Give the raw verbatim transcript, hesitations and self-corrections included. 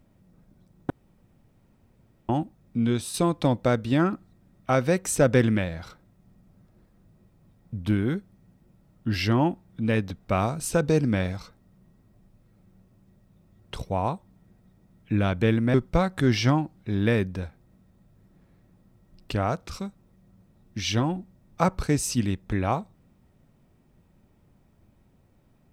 Ne s'entend pas bien avec sa belle-mère. deux. Jean n'aide pas sa belle-mère. trois. La belle-mère ne veut pas que Jean l'aide. quatre. Jean apprécie les plats